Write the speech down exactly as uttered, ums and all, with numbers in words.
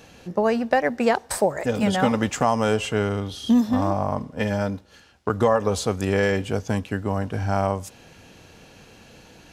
Boy, you better be up for it. Yeah, you there's know? going to be trauma issues, mm-hmm. um, and regardless of the age, I think you're going to have